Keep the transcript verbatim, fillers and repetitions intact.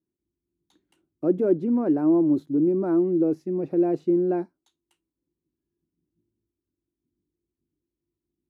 ọjọ́ Jímọ̀ làwọn mùsùlùmí máa ń lọ sí mọ́ṣáláṣí ńlá